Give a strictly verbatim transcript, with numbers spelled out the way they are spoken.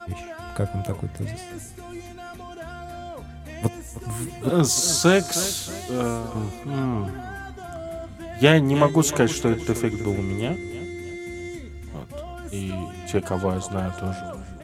Как вам такой тезис? Вот, вот, секс... Э, э, я не могу сказать, что этот эффект был у меня. Вот. И те, кого я знаю, тоже